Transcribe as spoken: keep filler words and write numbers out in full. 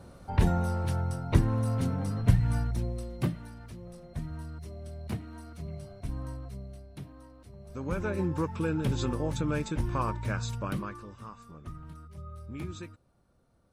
The Weather in Brooklyn is an automated podcast by Michael Hoffman. Music